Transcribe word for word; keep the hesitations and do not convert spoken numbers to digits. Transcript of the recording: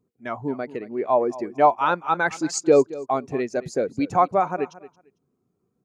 No, who am I kidding? We always do. No, I'm I'm actually stoked on today's episode. We talk about how to